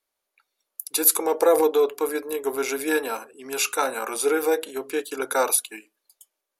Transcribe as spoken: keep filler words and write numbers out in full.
Dziecko ma prawo do odpowiedniego wyżywienia i mieszkania, rozrywek i opieki lekarskiej